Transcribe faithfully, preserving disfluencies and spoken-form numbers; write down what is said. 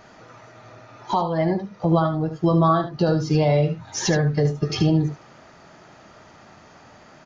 Holland, along with Lamont Dozier, served as the team's